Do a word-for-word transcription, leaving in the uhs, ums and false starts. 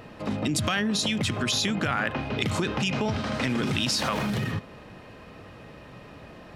inspires you to pursue God, equip people, and release hope.